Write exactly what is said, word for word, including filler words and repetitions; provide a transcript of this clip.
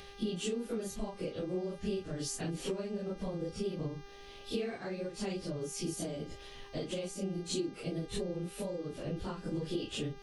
He drew from his pocket a roll of papers, and throwing them upon the table, "Here are your titles," he said, addressing the Duke in a tone full of implacable hatred.